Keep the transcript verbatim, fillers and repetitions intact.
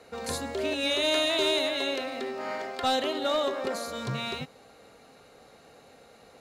सुखिए परलोक सुहे।